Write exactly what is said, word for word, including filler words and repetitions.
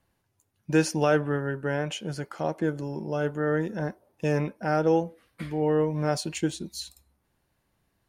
This library branch is a copy of the library in Attleboro, Massachusetts.